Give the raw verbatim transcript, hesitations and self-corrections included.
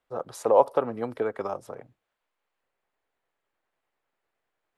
لا بس لو اكتر من يوم كده كده هزهق يعني.